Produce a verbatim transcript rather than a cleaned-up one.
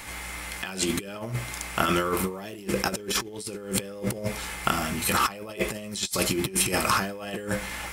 as you go. Um, there are a variety of other tools that are available. Um, you can highlight things just like you would do if you had a highlighter.